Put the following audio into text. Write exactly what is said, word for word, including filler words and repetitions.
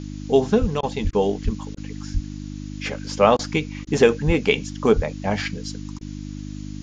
Although not involved in politics, Shereszkowski is openly against Quebec nationalism.